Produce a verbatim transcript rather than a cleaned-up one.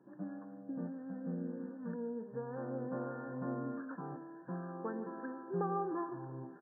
me then. One sweet moment